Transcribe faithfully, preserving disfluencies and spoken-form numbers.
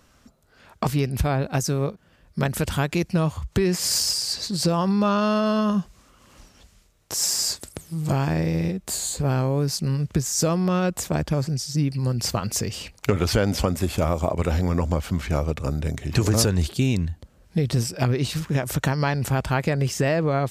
Auf jeden Fall. Also mein Vertrag geht noch bis Sommer zweitausend, bis Sommer zweitausendsiebenundzwanzig. Ja, das wären zwanzig Jahre, aber da hängen wir noch mal fünf Jahre dran, denke ich. Du willst doch nicht gehen. Nee, das, aber ich kann meinen Vertrag ja nicht selber